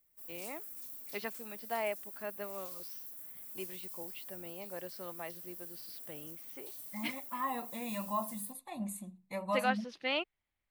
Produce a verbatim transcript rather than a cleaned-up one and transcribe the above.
E eu já fui muito da época dos livros de coach também, agora eu sou mais do livro do suspense. É, ah, eu, ei, eu gosto de suspense. Eu Você gosto gosta de suspense?